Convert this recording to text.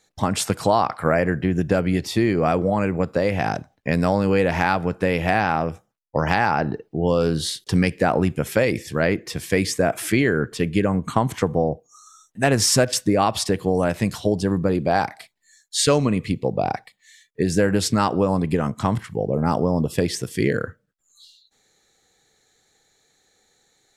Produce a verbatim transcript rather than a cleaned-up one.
punch the clock, right? Or do the W two. I wanted what they had. And the only way to have what they have or had was to make that leap of faith, right? To face that fear, to get uncomfortable. That is such the obstacle that I think holds everybody back. So many people back is they're just not willing to get uncomfortable. They're not willing to face the fear.